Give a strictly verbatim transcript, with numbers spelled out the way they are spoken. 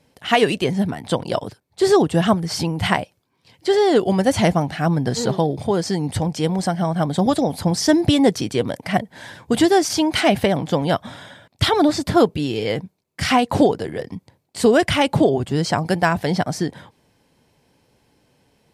还有一点是蛮重要的，就是我觉得他们的心态，就是我们在采访他们的时候、嗯、或者是你从节目上看到他们的时候，或者我从身边的姐姐们看，我觉得心态非常重要。他们都是特别开阔的人，所谓开阔，我觉得想要跟大家分享的是